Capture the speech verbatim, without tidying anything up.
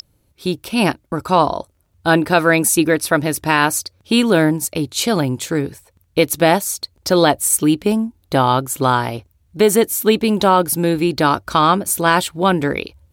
He can't recall. Uncovering secrets from his past, he learns a chilling truth. It's best to let sleeping dogs lie. Visit sleeping dogs movie dot com slash Wondery